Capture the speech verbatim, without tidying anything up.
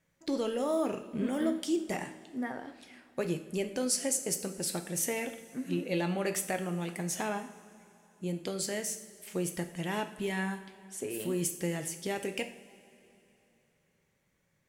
tu dolor, uh-huh. no lo quita. Nada. Oye, y entonces esto empezó a crecer, uh-huh. el, el amor externo no alcanzaba, y entonces fuiste a terapia, sí. fuiste al psiquiatra, ¿y qué?